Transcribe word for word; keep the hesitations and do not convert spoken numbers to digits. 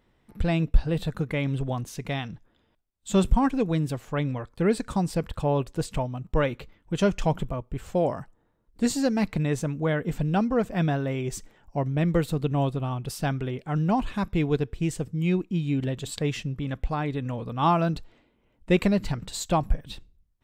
playing political games once again. So as part of the Windsor framework, there is a concept called the Stormont break, which I've talked about before. This is a mechanism where if a number of M L As or members of the Northern Ireland Assembly are not happy with a piece of new E U legislation being applied in Northern Ireland, they can attempt to stop it.